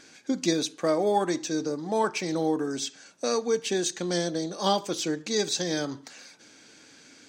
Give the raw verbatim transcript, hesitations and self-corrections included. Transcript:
who gives priority to the marching orders uh, which his commanding officer gives him.